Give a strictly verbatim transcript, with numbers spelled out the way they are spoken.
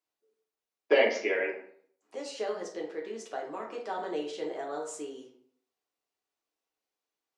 Thanks, Gary. This show has been produced by Market Domination, L L C.